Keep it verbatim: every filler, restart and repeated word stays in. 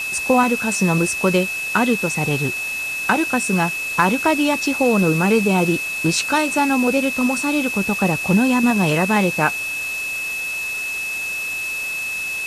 スコ・アルカスの息子であるとされる。アルカスがアルカディア地方の生まれであり、牛飼い座のモデルともされることからこの山が選ばれた。